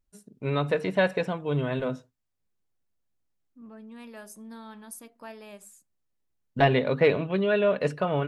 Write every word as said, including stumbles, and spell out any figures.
No sé si sabes qué son buñuelos. Buñuelos, no, no sé cuál es. Dale, ok, un buñuelo es como